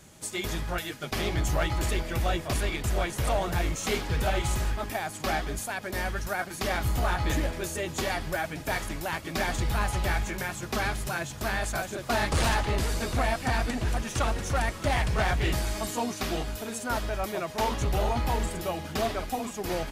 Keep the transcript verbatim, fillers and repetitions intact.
Stage is bright if the payment's right. Forsake your life, I'll say it twice. It's all in how you shake the dice. I'm past rapping, slapping average rappers, yeah, flapping. But said jack rapping, facts they lacking. Mashing classic action, master craft slash class. I should clack clapping, the crap happened. I just shot the track, cat rapping. I'm sociable, but it's not that I'm inapproachable. I'm posted though, like a poster roll.